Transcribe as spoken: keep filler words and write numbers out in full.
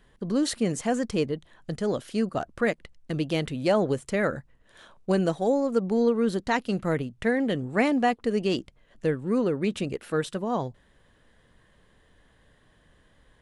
The Blueskins hesitated until a few got pricked and began to yell with terror, when the whole of the Boolooroo's attacking party turned and ran back to the gate, their ruler reaching it first of all.